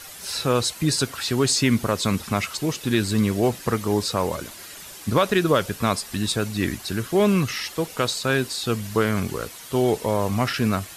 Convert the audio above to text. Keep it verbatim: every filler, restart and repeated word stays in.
список, всего семь процентов наших слушателей за него проголосовали. два три два пятнадцать пятьдесят девять телефон. Что касается бэ эм вэ, то э, машина